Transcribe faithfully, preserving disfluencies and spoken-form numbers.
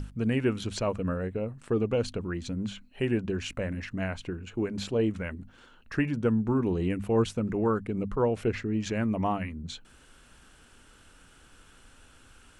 The natives of South America, for the best of reasons, hated their Spanish masters who enslaved them, treated them brutally, and forced them to work in the pearl fisheries and the mines.